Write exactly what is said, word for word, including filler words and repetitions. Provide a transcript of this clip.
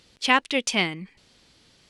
Chapter ten.